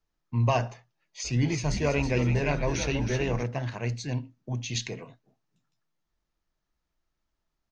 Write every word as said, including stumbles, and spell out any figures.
Bat, zibilizazioaren gainbehera gauzei bere horretan jarraitzen utziz gero.